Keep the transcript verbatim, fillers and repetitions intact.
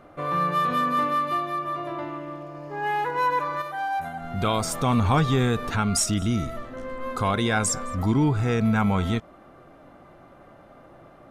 داستان‌های تمثیلی، کاری از گروه نمایش